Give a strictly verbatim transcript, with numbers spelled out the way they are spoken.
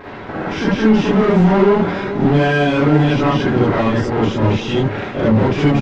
przyczyni się do rozwoju również naszych lokalnych społeczności, bo czymś